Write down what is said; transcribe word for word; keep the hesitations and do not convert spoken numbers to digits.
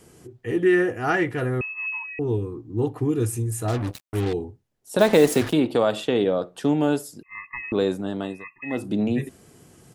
Ele é. Ai, cara, pô, loucura, assim, sabe? Tipo, Será que é esse aqui que eu achei, ó? Tumors, em inglês, né? Mas é Tumors Beneath.